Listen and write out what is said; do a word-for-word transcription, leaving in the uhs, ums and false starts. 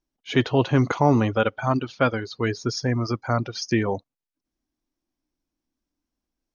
She told him calmly that a pound of feathers weighs the same as a pound of steel.